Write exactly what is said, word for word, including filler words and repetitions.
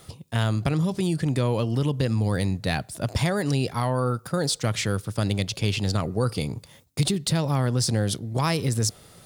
Um, but I'm hoping you can go a little bit more in depth. Apparently, our current structure for funding education is not working. Could you tell our listeners, why is this